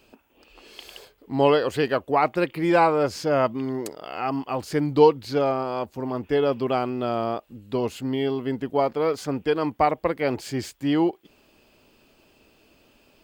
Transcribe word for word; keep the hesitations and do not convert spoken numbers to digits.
Molt bé, o sigui que quatre cridades eh, amb el cent dotze a Formentera durant eh, dos mil vint-i-quatre s'entén en part perquè en Sisttiu